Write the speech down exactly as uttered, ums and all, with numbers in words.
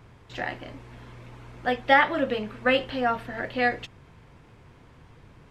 dragon. Like, that would have been great payoff for her character.